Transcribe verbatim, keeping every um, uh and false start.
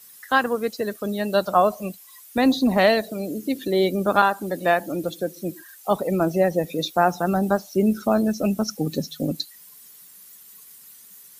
gerade wo wir telefonieren, da draußen Menschen helfen, sie pflegen, beraten, begleiten, unterstützen, auch immer sehr, sehr viel Spaß, weil man was Sinnvolles und was Gutes tut.